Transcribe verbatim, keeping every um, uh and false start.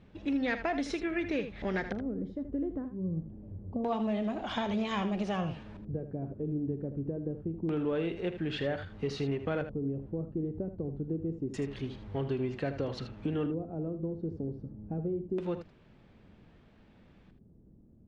Il n'y a pas de sécurité. On attend le chef de l'État. Dakar est l'une des capitales d'Afrique où le loyer est plus cher et ce n'est pas la première fois que l'État tente de baisser ses prix. En deux mille quatorze, une loi allant dans ce sens avait été votée.